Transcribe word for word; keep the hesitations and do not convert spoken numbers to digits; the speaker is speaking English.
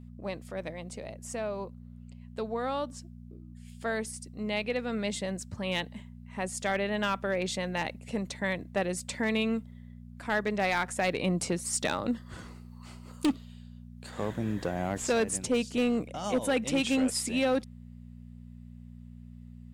went further into it. So the world's first negative emissions plant has started an operation that can turn that is turning carbon dioxide into stone. Carbon dioxide. So it's taking oh, it's like taking C O two